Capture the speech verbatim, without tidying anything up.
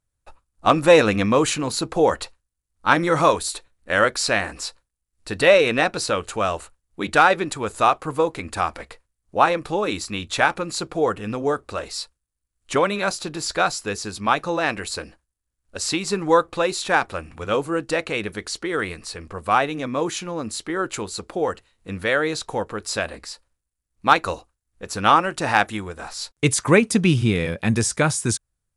Unveiling Emotional Support. I'm your host, Eric Sands. Today in episode twelve, we dive into a thought-provoking topic: why employees need chaplain support in the workplace. Joining us to discuss this is Michael Anderson, a seasoned workplace chaplain with over a decade of experience in providing emotional and spiritual support in various corporate settings. Michael, it's an honor to have you with us. It's great to be here and discuss this